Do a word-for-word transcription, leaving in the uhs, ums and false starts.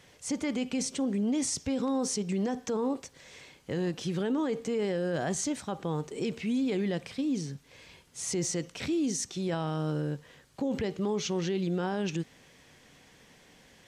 C'était des questions d'une espérance et d'une attente euh, qui vraiment étaient euh, assez frappantes. Et puis, il y a eu la crise. C'est cette crise qui a euh, complètement changé l'image de...